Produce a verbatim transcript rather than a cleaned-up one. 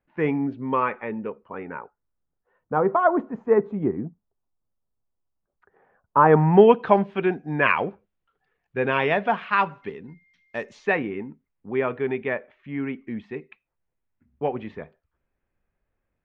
things might end up playing out. Now, if I was to say to you, I am more confident now than I ever have been at saying we are going to get Fury Usyk, what would you say?